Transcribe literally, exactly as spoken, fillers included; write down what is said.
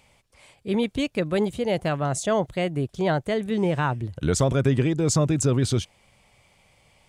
Émipic bonifie l'intervention auprès des clientèles vulnérables. Le Centre intégré de santé et de services sociaux